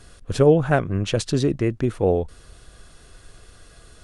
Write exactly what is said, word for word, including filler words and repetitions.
But all happened just as it did before.